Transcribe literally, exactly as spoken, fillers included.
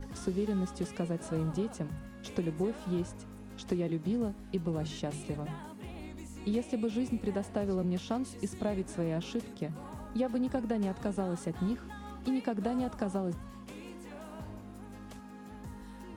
с уверенностью сказать своим детям, что любовь есть, что я любила и была счастлива. И если бы жизнь предоставила мне шанс исправить свои ошибки, я бы никогда не отказалась от них и никогда не отказалась